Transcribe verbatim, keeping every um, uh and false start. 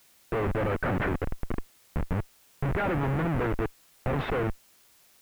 for what our country is. You've got to remember that also